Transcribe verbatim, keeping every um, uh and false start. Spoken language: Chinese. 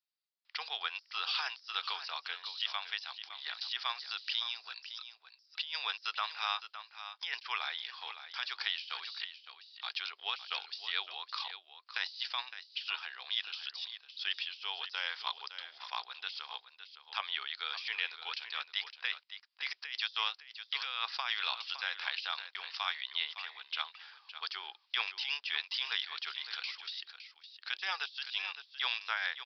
中国文字汉字的构造跟西方非常不一样，西方是拼音文字，拼音文字当它念出来以后，它就可以手写啊，就是我手写我考，在西方是很容易的事情。所以比如说我在法国读法文的时候，他们有一个训练的过程叫 dictate，dictate 就是说一个法语老师在台上用法语念一篇文章，我就用听觉听了以后就立刻书写。可这样的事情用在